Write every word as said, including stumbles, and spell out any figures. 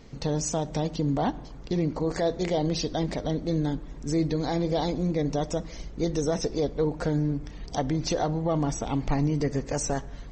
ta sa takin ba, irin ko ka ɗiga mishi ɗan kaɗan ɗin nan zai don an riga an inganta ta yadda za ta iya ɗaukan abinci abubuwa masu amfani daga ƙasa